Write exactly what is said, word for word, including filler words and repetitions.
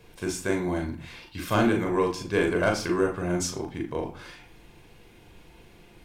this thing when you find it in the world today. They're absolutely reprehensible people.